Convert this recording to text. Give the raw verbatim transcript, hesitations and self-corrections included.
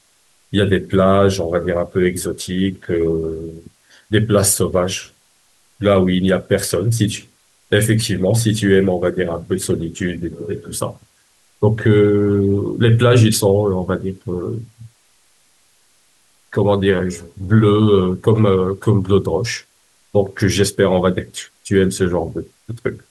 Il y a des plages, on va dire un peu exotiques, euh, des places sauvages, là où il n'y a personne. Si tu, effectivement, si tu aimes, on va dire un peu de solitude et, et tout ça. Donc euh, les plages, ils sont, on va dire, euh, comment dirais-je, bleus euh, comme euh, comme bleu de roche. Donc j'espère, on va dire, que tu, tu aimes ce genre de, de truc.